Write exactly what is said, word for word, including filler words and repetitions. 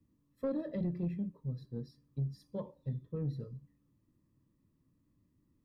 Further education courses in sport and tourism.